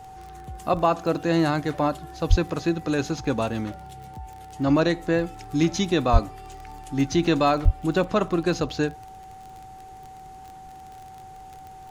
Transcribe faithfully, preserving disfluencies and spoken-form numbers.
अब बात करते हैं यहाँ के पांच सबसे प्रसिद्ध प्लेसेस के बारे में। नंबर एक पे लीची के बाग। लीची के बाग मुजफ्फरपुर के सबसे